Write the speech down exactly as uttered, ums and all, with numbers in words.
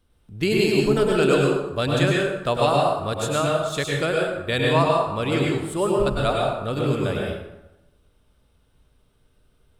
దీని ఉపనదులలో బంజర్, తవా, మచ్నా, శక్కర్, డెన్వా మరియు సోన్భద్ర నదులు ఉన్నాయి.